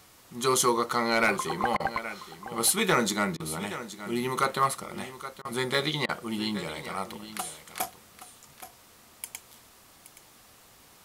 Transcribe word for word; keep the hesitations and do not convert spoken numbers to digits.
上昇が考えられても、すべての時間軸がね、売りに向かってますからね、全体的には売りでいいんじゃないかなと思います。